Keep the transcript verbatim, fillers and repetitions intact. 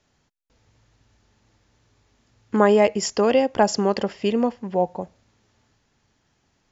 моя история просмотров фильмов в окко